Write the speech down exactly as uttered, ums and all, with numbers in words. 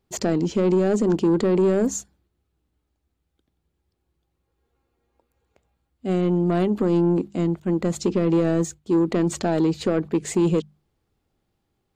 stylish ideas and cute ideas and mind-blowing and fantastic ideas, cute and stylish short pixie hair.